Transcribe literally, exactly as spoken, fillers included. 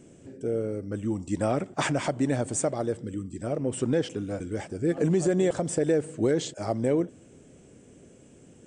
مليون دينار، احنا حبيناها في سبعة آلاف مليون دينار، ما وصلناش للواحد هذا. الميزانيه خمسة آلاف واش عم ناول